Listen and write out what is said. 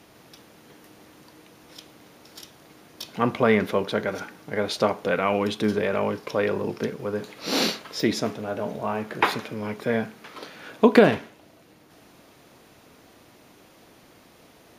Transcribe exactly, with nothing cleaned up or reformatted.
I'm playing, folks. I gotta, I gotta stop that. I always do that. I always play a little bit with it. See something I don't like or something like that. Okay.